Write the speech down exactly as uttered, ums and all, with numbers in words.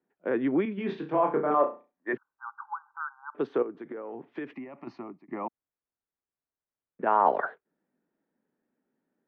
Uh, we used to talk about you know, twenty, thirty episodes ago, fifty episodes ago, dollar.